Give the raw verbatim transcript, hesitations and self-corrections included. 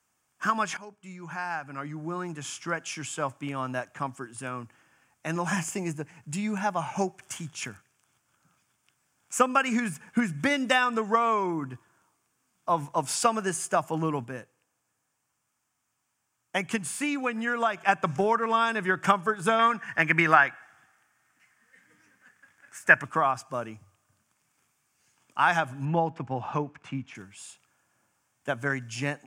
How much hope do you have, and are you willing to stretch yourself beyond that comfort zone? And the last thing is, the, do you have a hope teacher? Somebody who's, who's been down the road of, of some of this stuff a little bit and can see when you're like at the borderline of your comfort zone and can be like, step across, buddy. I have multiple hope teachers that very gently